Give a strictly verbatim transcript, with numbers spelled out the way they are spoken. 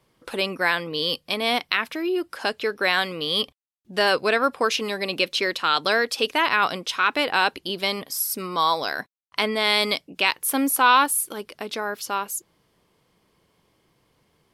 putting ground meat in it, after you cook your ground meat, the whatever portion you're going to give to your toddler, take that out and chop it up even smaller. And then get some sauce, like a jar of sauce.